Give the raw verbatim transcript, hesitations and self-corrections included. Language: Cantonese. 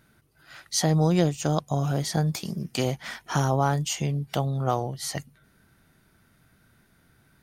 細妹約左我去新田嘅下灣村東路食